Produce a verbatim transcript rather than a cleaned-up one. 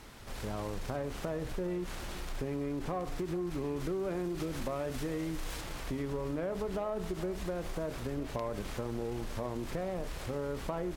Shall pass by state, singing cocky-doodle-doo and goodbye Jay. She will never dodge a big bat that's been part of some old tomcat. Her fight